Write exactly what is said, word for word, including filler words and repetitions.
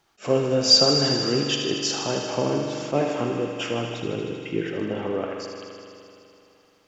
For the sun had reached its high point, five hundred tribesmen appeared on the horizon.